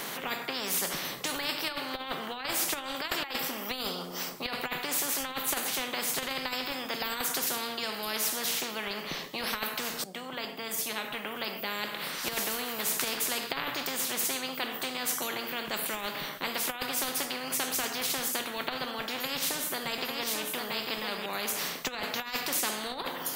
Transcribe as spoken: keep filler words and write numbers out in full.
practice to make your voice stronger like me. Your practice is not sufficient. Yesterday night in the last song your voice was shivering. You have to do like this, you have to do like that. You're doing mistakes like that. It is receiving continuous scolding from the frog, and the frog is also giving some suggestions that what are the modulations the nightingale need to make in her voice to attract some more